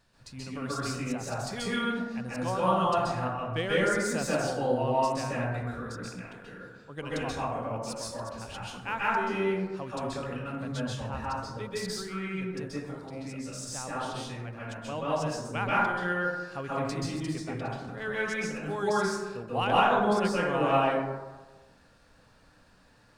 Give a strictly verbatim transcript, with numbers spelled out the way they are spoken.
to University of Saskatoon and has gone on to have a very successful, long-standing career as an actor. We're going to talk about Spark's passion for acting, how he took an unconventional path to the big screen, the difficulties of establishing financial wellness as an actor, how he continues to get back to the prairies, and of course, the wild motorcycle ride